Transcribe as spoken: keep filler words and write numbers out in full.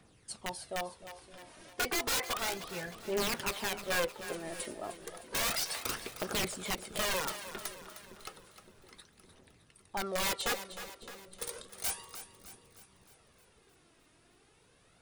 Hostel. They go back behind here. They weren't up that road in there too well. Next, I'm going to check the camera. Unlatch it.